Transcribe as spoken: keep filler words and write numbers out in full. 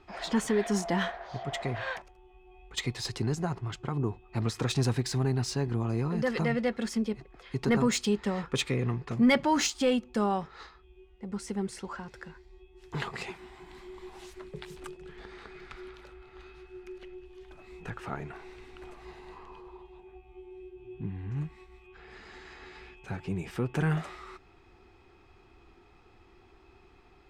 Možná se mi to zdá. No, počkej. Počkej, to se ti nezdá, máš pravdu. Já byl strašně zafixovaný na ségru, ale jo, je Dav- to tam. Davide, prosím tě, je to nepouštěj tam. to. Počkej, jenom tam. Nepouštěj to. Nebo si vem sluchátka. OK. Tak fajn. Mhm. Tak jiný filtr.